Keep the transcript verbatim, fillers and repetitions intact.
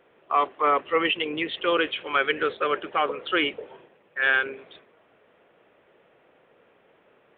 of uh, provisioning new storage for my Windows Server two thousand three, and